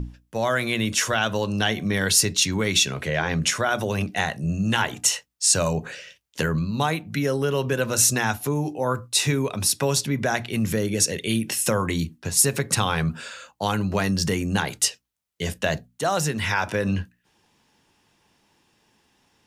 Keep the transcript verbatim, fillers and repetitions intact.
barring any travel nightmare situation. Okay, I am traveling at night, so there might be a little bit of a snafu or two. I'm supposed to be back in Vegas at eight thirty Pacific time on Wednesday night. If that doesn't happen,